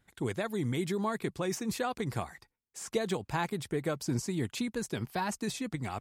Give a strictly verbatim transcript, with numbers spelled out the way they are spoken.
with every major marketplace and shopping cart. Schedule package pickups and see your cheapest and fastest shipping options